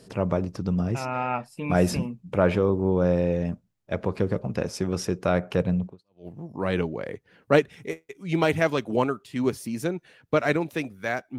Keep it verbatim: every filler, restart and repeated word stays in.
trabalho e tudo mais. Ah, sim, Mas sim. para jogo é, é porque o que acontece? Se você tá querendo right away, right? It, you might have like one or two a season, but I don't think that